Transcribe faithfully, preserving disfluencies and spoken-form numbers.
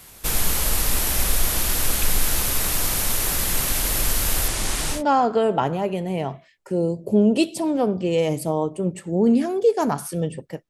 생각을 많이 하긴 해요. 그 공기청정기에서 좀 좋은 향기가 났으면 좋겠다.